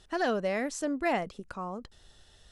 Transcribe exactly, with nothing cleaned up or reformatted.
"Hello there, some bread," he called.